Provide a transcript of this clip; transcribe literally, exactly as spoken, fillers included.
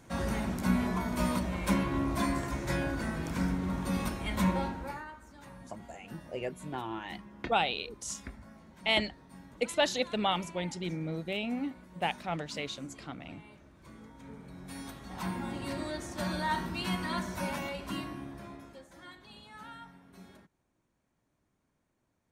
Something. Like, it's not. Right. And especially if the mom's going to be moving, that conversation's coming.